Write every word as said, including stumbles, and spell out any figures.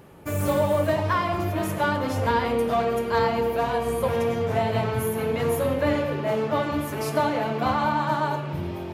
So beeinflusst war ich Neid und Eifersucht, werden sie mir zu Willen und sind steuerbar.